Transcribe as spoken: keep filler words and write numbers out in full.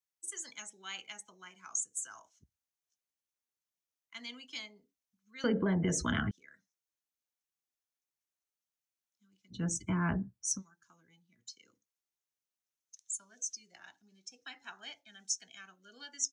this isn't as light as the lighthouse itself. And then we can really blend this one out here. And we can just add some more color in here too. So let's do that. I'm going to take my palette and I'm just going to add a little of this